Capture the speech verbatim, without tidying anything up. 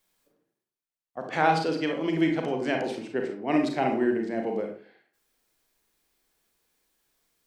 Our past does give, let me give you a couple examples from Scripture. One of them is kind of a weird example, but